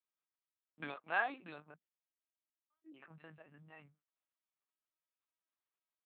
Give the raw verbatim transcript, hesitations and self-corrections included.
Được đấy, được đấy. Thì không chơi chạy rất nhanh.